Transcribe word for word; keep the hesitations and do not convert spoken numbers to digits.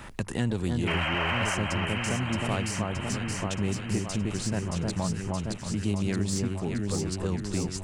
At the end of a year, I sent him seventy-five smartphones, which made fifteen percent on his money. He gave me a receipt for it, but was ill pleased.